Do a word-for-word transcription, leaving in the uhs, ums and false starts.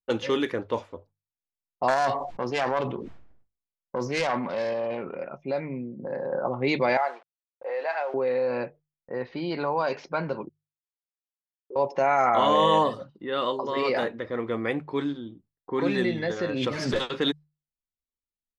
انشولي كان تحفه. اه فظيع برضو، فظيع. آه، افلام آه، رهيبه يعني. آه، لا وفي اللي هو اكسباندبل، هو بتاع آه، اه يا الله، ده فظيع. ده كانوا مجمعين كل كل كل الناس الجامده. الشخصيات اللي